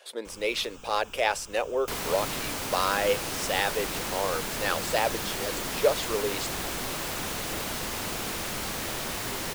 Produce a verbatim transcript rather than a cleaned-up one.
Sportsman's Nation Podcast Network, brought to you by Savage Arms. Now, Savage has just released